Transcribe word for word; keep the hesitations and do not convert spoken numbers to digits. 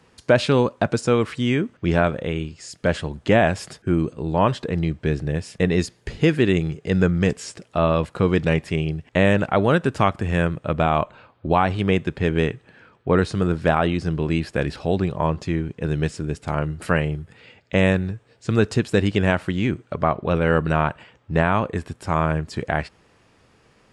Special episode for you. We have a special guest who launched a new business and is pivoting in the midst of COVID nineteen. And I wanted to talk to him about why he made the pivot, what are some of the values and beliefs that he's holding on to in the midst of this time frame, and some of the tips that he can have for you about whether or not now is the time to actually